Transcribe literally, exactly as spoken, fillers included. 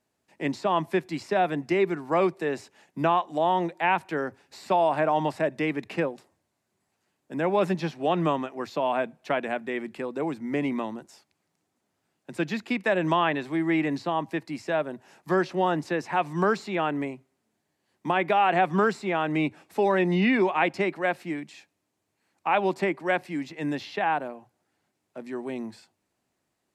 In Psalm fifty-seven, David wrote this not long after Saul had almost had David killed. And there wasn't just one moment where Saul had tried to have David killed. There was many moments. And so just keep that in mind as we read in Psalm fifty-seven. Verse one says, "Have mercy on me. My God, have mercy on me, for in you I take refuge. I will take refuge in the shadow of your wings."